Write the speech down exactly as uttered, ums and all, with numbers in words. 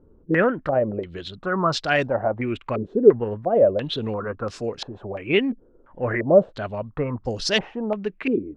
The untimely visitor must either have used considerable violence in order to force his way in, or he must have obtained possession of the key.